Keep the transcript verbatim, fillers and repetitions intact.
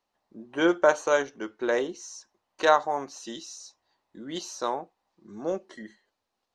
deux passage de Place, quarante-six, huit cents, Montcuq